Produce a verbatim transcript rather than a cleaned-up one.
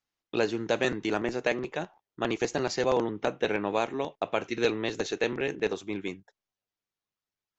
L'Ajuntament i la Mesa Tècnica manifesten la seva voluntat de renovar-lo a partir del mes de setembre de dos mil vint.